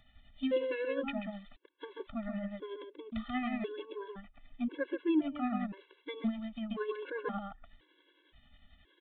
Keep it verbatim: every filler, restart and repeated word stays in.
He was well dressed, well-supported, entirely black, in perfectly new garments, and with a white cravat.